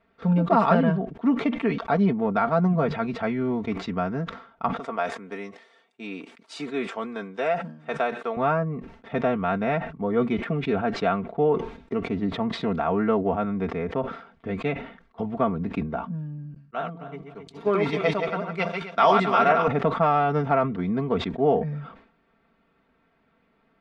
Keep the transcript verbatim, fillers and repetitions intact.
그러니까 아니 뭐 그렇겠죠. 아니 뭐 나가는 거야 자기 자유겠지만은 앞서서 말씀드린 이 직을 줬는데 음. 세 달 동안 세 달 만에 뭐 여기에 충실하지 않고 이렇게 이제 정치로 나오려고 하는 데 대해서 되게 거부감을 느낀다. 음. 그걸 이제 해석하는 게 나오지 말라고 해석하는 사람도 있는 것이고 음.